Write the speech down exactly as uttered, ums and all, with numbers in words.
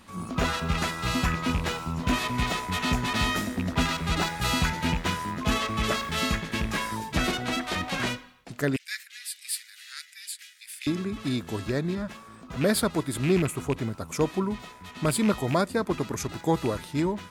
Οι καλλιτέχνες, οι συνεργάτες, οι φίλοι, η οικογένεια, μέσα από τις μνήμες του Φώτη Μεταξόπουλου, μαζί με κομμάτια από το προσωπικό του αρχείο,